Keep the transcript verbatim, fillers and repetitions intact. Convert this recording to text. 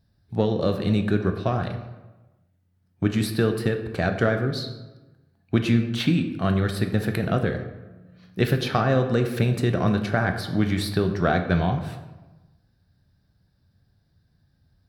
Well, of any good reply. Would you still tip cab drivers? Would you cheat on your significant other? If a child lay fainted on the tracks, would you still drag them off?